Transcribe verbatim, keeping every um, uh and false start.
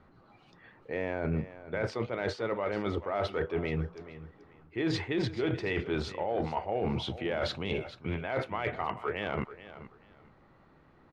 And that's something I said about him as a prospect. I mean, his his good tape is all Mahomes, if you ask me. I mean, that's my comp for him.